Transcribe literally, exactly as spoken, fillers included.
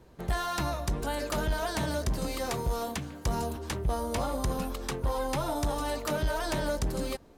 El color de lo tuyo, wow, wow, wow, wow, wow, wow, wow, el color de lo tuyo.